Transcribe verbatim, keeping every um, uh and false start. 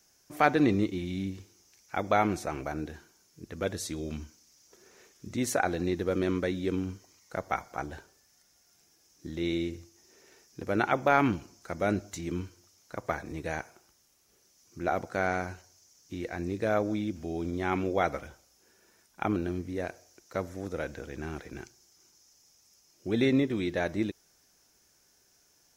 Fadeni ni e agbam sangbande de bade si wum di sale ni de ba memba yim ka papala le le bana agbam ka bantim ka paniga blabka i aniga wi bo nyam wadra amnan via ka vudra de rena rena wele ni de wi da dil